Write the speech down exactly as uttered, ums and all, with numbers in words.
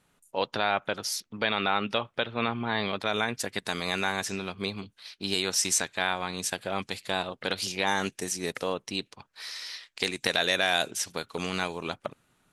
Otra persona, bueno, andaban dos personas más en otra lancha que también andaban haciendo lo mismo. Y ellos sí sacaban y sacaban pescado, pero gigantes y de todo tipo, que literal era, se fue como una burla.